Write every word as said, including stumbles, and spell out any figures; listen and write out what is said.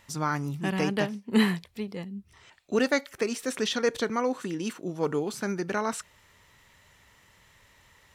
Zvání. Vítejte. Ráda. Dobrý den. Úryvek, který jste slyšeli před malou chvílí v úvodu, jsem vybrala z